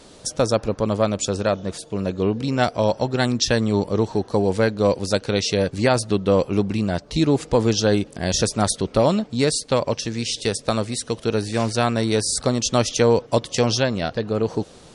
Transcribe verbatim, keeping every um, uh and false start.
Zostało zaproponowane przez radnych Wspólnego Lublina o ograniczeniu ruchu kołowego w zakresie wjazdu do Lublina tirów powyżej szesnastu ton. Jest to oczywiście stanowisko, które związane jest z koniecznością odciążenia tego ruchu